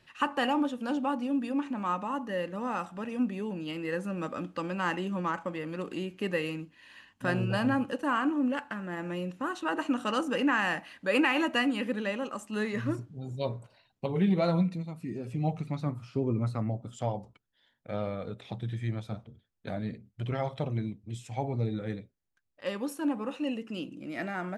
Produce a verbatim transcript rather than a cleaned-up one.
حتى لو ما شفناش بعض يوم بيوم احنا مع بعض، اللي هو اخبار يوم بيوم يعني، لازم ابقى مطمنة عليهم، عارفة بيعملوا ايه كده يعني. ايوه فان ده انا حقيقي. انقطع عنهم لا، ما, ما ينفعش بقى، ده احنا خلاص بقينا ع- بقينا عيلة تانية غير العيلة الأصلية. بز- بالظبط. طب قولي لي بقى، لو انت مثلا في في موقف مثلا في الشغل، مثلا موقف صعب آه، اتحطيتي فيه مثلا، يعني بتروحي اكتر لل- للصحاب ولا للعيله؟ آه، بص انا بروح للاتنين يعني، انا عامة